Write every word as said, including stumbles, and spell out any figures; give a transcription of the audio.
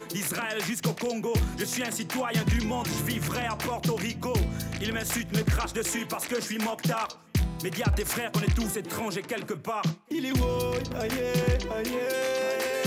d'Israël jusqu'au Congo. Je suis un citoyen du monde, je vivrai à Porto Rico. Ils m'insultent, me crachent dessus parce que je suis Mokhtar. Mais dis à tes frères qu'on est tous étrangers quelque part. Il est woy, aïe, aïe.